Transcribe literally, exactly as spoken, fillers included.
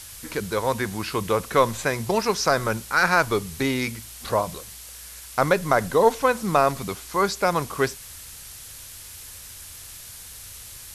at the rendezvous show dot com saying, "Bonjour Simon, I have a big problem. I met my girlfriend's mom for the first time on Christmas.